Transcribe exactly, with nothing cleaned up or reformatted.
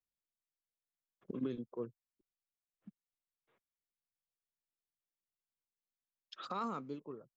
बिल्कुल। हाँ हाँ बिल्कुल।